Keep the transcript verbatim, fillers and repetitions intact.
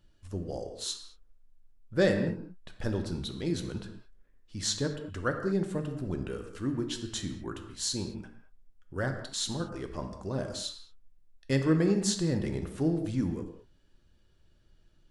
the walls. Then, to Pendleton's amazement, he stepped directly in front of the window through which the two were to be seen, rapped smartly upon the glass, and remained standing in full view of